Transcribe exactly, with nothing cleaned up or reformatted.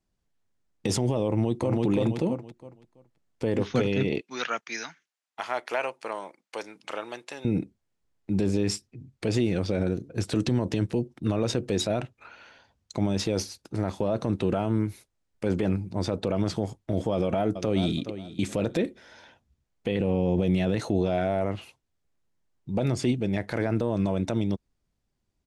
Es un jugador muy corpulento, pero que... Muy rápido. Ajá, claro, pero pues realmente desde, pues sí, o sea, este último tiempo no lo hace pesar. Como decías, la jugada con Thuram, pues bien, o sea, Thuram es un, un jugador alto y, y fuerte, pero venía de jugar, bueno, sí, venía cargando noventa minutos.